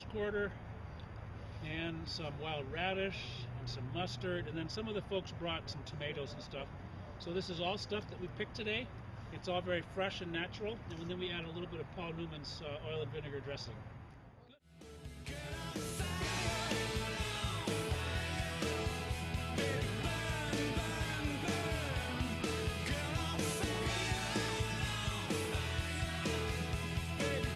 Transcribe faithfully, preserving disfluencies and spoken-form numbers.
quarter and some wild radish and some mustard, and then some of the folks brought some tomatoes and stuff. So this is all stuff that we picked today. It's all very fresh and natural, and then we add a little bit of Paul Newman's uh, oil and vinegar dressing.